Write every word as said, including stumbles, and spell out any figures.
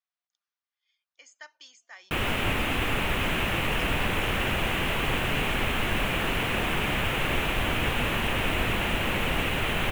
Esta pista y...